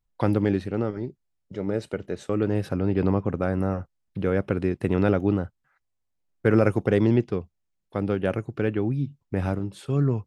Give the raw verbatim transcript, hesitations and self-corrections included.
Cuando me lo hicieron a mí, yo me desperté solo en ese salón y yo no me acordaba de nada. Yo había perdido, tenía una laguna, pero la recuperé ahí mismito. Cuando ya recuperé, yo, uy, me dejaron solo.